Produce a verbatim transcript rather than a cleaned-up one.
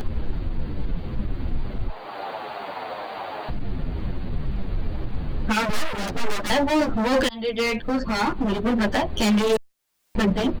हाँ हाँ वो कैंडिडेट को हाँ बिल्कुल पता है कैंडिडेट करते हैं